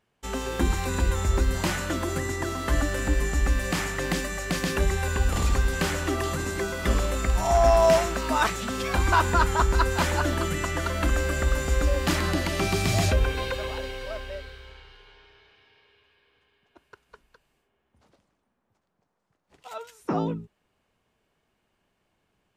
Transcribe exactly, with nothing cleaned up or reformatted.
I'm so